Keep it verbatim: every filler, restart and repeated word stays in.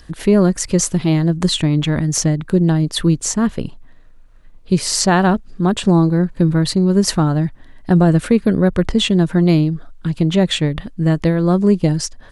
Felix kissed the hand of the stranger and said, "Good night, sweet Safie." He sat up much longer, conversing with his father, and by the frequent repetition of her name, I conjectured that their lovely guest